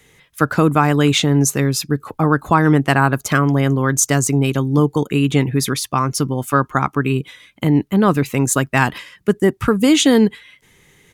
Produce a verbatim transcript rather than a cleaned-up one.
For code violations, there's requ- a requirement that out-of-town landlords designate a local agent who's responsible for a property and, and other things like that. But the provision